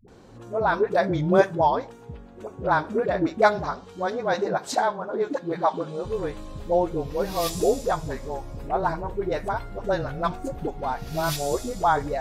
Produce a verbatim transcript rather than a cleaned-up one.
nó làm đứa trẻ bị mệt mỏi, nó làm đứa trẻ bị căng thẳng. Và như vậy thì làm sao mà nó yêu thích việc học được nữa quý vị? Tôi cùng với hơn bốn trăm thầy cô đã làm ra một cái giải pháp có tên là năm phút một bài, và mỗi cái bài giảng